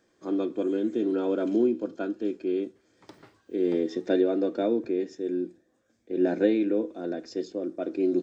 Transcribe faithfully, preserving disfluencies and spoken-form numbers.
trabajando actualmente en una obra muy importante que eh, se está llevando a cabo, que es el, el arreglo al acceso al parque industrial